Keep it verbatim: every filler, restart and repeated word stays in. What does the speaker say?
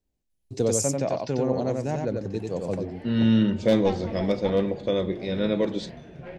كنت بستمتع اكتر وانا وانا في دهب لما ابتديت ابقى فاضي. امم فاهم قصدك. عامه انا مقتنع ب... يعني انا برضو